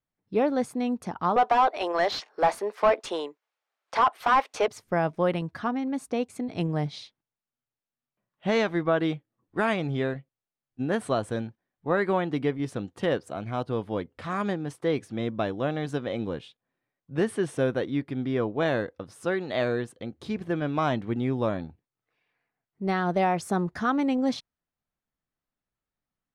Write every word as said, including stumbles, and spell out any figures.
You're listening to All About English, Lesson fourteen. Top five tips for avoiding common mistakes in English. Hey everybody, Ryan here. In this lesson, we're going to give you some tips on how to avoid common mistakes made by learners of English. This is so that you can be aware of certain errors and keep them in mind when you learn. Now, there are some common English